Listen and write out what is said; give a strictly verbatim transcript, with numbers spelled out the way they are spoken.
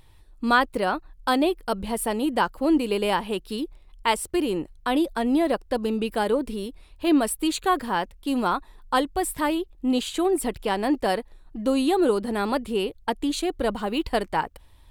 मात्र, अनेक अभ्यासांनी दाखवून दिलेले आहे की ॲस्पिरिन आणि अन्य रक्तबिंबिकारोधी हे मस्तिष्काघात किंवा अल्पस्थायी निःशोण झटक्यानंतर दुय्यम रोधनामध्ये अतिशय प्रभावी ठरतात.